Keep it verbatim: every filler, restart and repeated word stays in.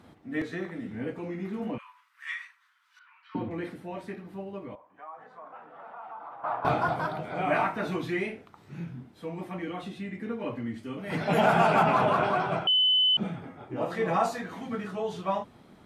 Nee, zeker niet. Nee, dat kom je niet zomaar. Nee. Hoe ligt de voorzitter bijvoorbeeld ook wel? Ja, dat is waar. Bij Acta Zozeer, sommige van die rasjes hier die kunnen ook wel op de liefst, hoor. Nee. Wat ging hartstikke goed met die grote wand.